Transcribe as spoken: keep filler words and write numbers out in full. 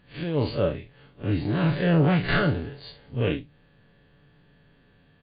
Phil say, but he's not fair to white condiments, but he